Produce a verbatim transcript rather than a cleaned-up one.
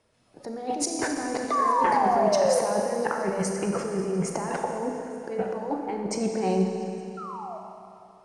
The magazine provided early coverage of Southern artists including Stat Cold, Pitbull, and T-Pain.